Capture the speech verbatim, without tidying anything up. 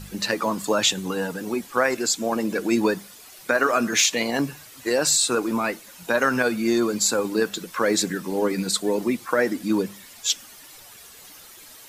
and take on flesh and live. And we pray this morning that we would better understand this so that we might better know you and so live to the praise of your glory in this world. We pray that you would